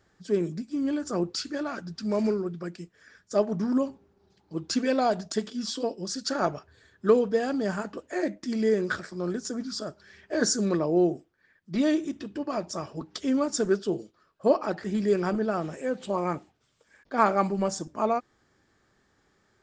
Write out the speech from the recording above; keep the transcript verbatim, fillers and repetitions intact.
tsweng di kenyeletsa ho thibela ditimamollo dibakeng tsa bodulo, ho thibela dithekiso ho setjhaba le ho beha mehato e tiileng kgahlanong le tshebedisano e seng molaong. D A e totobatsa ho kenywa tshebetsong ho atlehileng ha melwana e tshwarang ka hara bomasepala